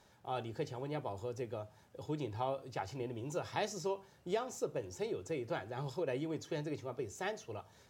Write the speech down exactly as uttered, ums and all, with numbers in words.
啊，李克强、温家宝和这个胡锦涛、贾庆林的名字，还是说央视本身有这一段，然后后来因为出现这个情况被删除了？